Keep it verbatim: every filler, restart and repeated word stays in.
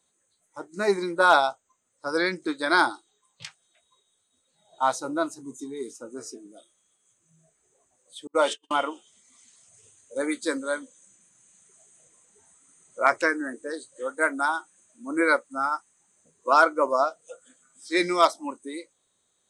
ಹದಿನೈದರಿಂದ ಹದಿನೆಂಟು ಜನ ಆ ಸಂಧಾನ ಸಮಿತಿಯಲ್ಲಿ ಸದಸ್ಯರಿದ್ದಾರೆ. ಶಿವರಾಜ್ ಕುಮಾರ್, ರವಿಚಂದ್ರನ್, ರಾಕ್ಲೈನ್ ವೆಂಕಟೇಶ್, ದೊಡ್ಡಣ್ಣ, ಮುನಿರತ್ನ, ಭಾರ್ಗವ, ಶ್ರೀನಿವಾಸ ಮೂರ್ತಿ,